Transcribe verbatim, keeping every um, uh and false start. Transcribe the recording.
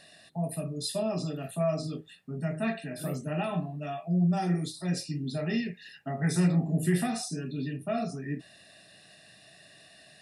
En fameuse phase, la phase d'attaque, la phase d'alarme, on a, on a le stress qui nous arrive. Après ça, donc on fait face, c'est la deuxième phase. Et